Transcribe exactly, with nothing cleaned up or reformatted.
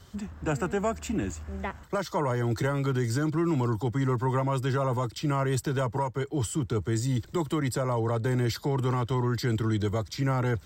De asta te vaccinezi. Da. La școala Ion Creangă, de exemplu, numărul copiilor programați deja la vaccinare este de aproape o sută pe zi. Doctorița Laura Deneș, coordonatorul Centrului de Vaccinare.